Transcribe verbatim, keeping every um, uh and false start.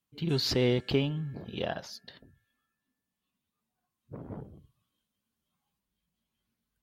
"Did you say king?" he asked.